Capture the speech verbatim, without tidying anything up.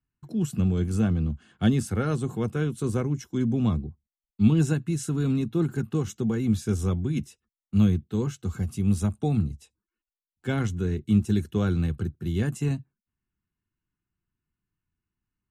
К устному экзамену они сразу хватаются за ручку и бумагу. Мы записываем не только то, что боимся забыть, но и то, что хотим запомнить. Каждое интеллектуальное предприятие